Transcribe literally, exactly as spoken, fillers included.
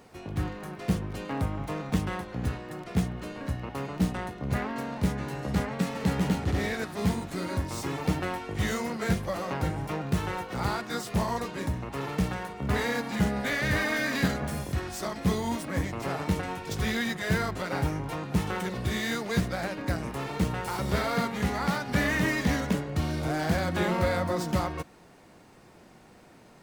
Any fool could see you meant for me. I just wanna be with you, near you. Some fools may try to steal your girl, but I can deal with that guy. I love you, I need you. Have you ever stopped